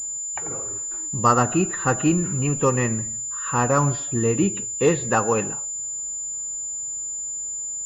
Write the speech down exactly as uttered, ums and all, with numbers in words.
Badakit jakin Newtonen jaraunslerik ez dagoela.